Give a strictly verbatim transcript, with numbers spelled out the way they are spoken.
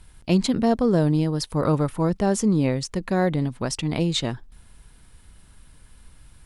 Ancient Babylonia was for over four thousand years the garden of Western Asia.